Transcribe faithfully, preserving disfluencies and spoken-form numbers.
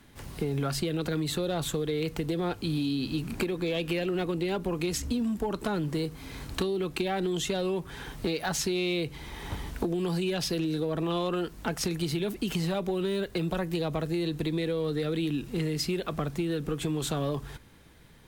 Eh, lo hacía en otra emisora sobre este tema y, y creo que hay que darle una continuidad porque es importante todo lo que ha anunciado eh, hace unos días el gobernador Axel Kicillof y que se va a poner en práctica a partir del primero de abril, es decir, a partir del próximo sábado.